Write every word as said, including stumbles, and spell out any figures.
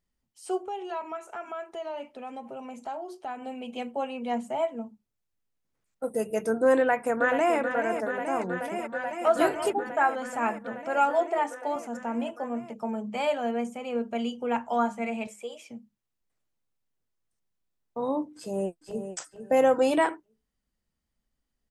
Súper la más amante de la lectura, no, pero me está gustando en mi tiempo libre hacerlo. Ok, que tú no eres la que más lee, pero te gusta mucho. O sea, me ha gustado, exacto, pero hago otras cosas también, como te comenté, lo de ver series, ver películas o hacer ejercicio. Ok, pero mira,